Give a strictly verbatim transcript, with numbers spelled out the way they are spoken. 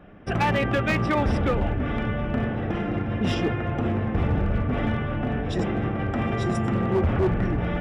An individual score. Еще. Чисто, чисто мой пробил.